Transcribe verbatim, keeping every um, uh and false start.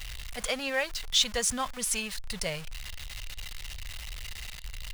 At any rate, she does not receive today.